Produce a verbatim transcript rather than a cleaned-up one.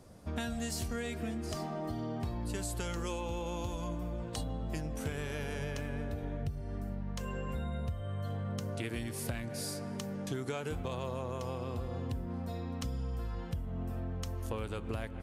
And this fragrance, just a rose in prayer, giving thanks to God above for the black